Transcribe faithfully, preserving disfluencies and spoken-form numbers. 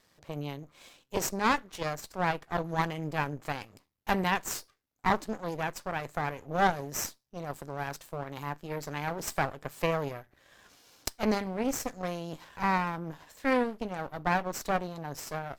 opinion, is not just like a one and done thing. And that's, ultimately, that's what I thought it was, you know, for the last four and a half years, and I always felt like a failure. And then recently, um, through, you know, a Bible study and a,